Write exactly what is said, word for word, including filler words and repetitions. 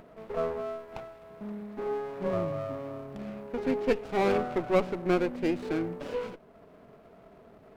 As we take time for blessed meditation,